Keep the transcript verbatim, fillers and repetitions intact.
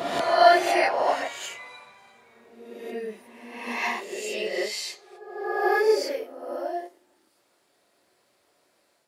I can't watch. You have to see this. What is it, bud?